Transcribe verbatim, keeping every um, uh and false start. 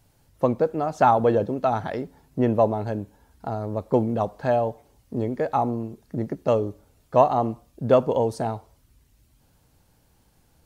phân tích nó sao. Bây giờ chúng ta hãy nhìn vào màn hình à, và cùng đọc theo những cái âm, những cái từ có âm double O sound.